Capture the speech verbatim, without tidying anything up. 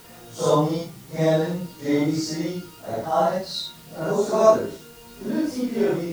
Sony, Canon, J V C, Iconics, and a host of others. Within C P O V